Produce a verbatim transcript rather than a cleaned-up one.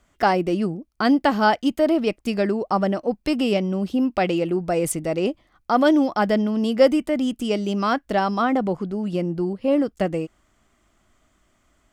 ಕಾಯ್ದೆಯು ಅಂತಹ ಇತರೆ ವ್ಯಕ್ತಿಗಳು ಅವನ ಒಪ್ಪಿಗೆಯನ್ನು ಹಿಂಪಡೆಯಲು ಬಯಸಿದರೆ ಅವನು ಅದನ್ನು ನಿಗದಿತ ರೀತಿಯಲ್ಲಿ ಮಾತ್ರ ಮಾಡಬಹುದು ಎಂದು ಹೇಳುತ್ತದೆ.